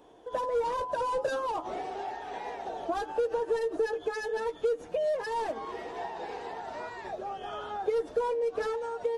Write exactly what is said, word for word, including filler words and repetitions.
Forty percent सरकार किसकी है? किसको निकालोगे?